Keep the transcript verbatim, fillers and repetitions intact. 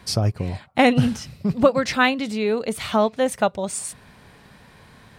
cycle. And what we're trying to do is help this couple